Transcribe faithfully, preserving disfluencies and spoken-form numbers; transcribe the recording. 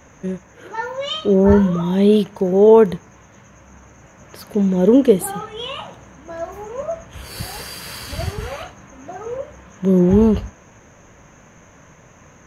Oh my God, इसको मारूं कैसे? बहू